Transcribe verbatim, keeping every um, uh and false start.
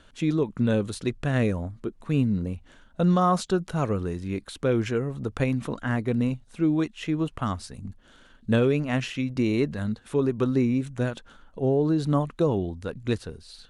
She looked nervously pale, but queenly, and mastered thoroughly the exposure of the painful agony through which she was passing, knowing as she did, and fully believed, that all is not gold that glitters.